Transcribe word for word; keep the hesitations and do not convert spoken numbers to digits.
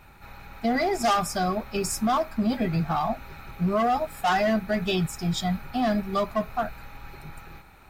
There is also a small community hall, rural fire brigade station, and local park.